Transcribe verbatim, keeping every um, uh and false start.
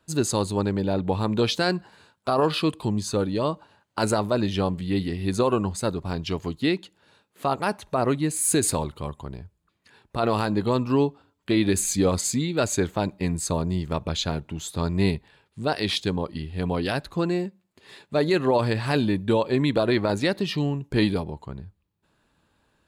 عضو سازمان ملل با هم داشتن، قرار شد کمیساریا از اول ژانویه هزار و نهصد و پنجاه و یک فقط برای سه سال کار کنه. پناهندگان رو غیر سیاسی و صرفاً انسانی و بشردوستانه و اجتماعی حمایت کنه و یه راه حل دائمی برای وضعیتشون پیدا بکنه.